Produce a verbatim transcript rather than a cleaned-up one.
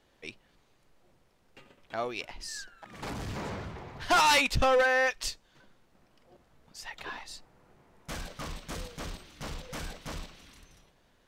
Oh yes. Hi, turret! What's that, guys?